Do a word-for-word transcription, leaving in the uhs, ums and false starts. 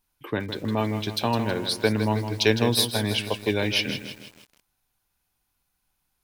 frequent among Gitanos than among the general Spanish population.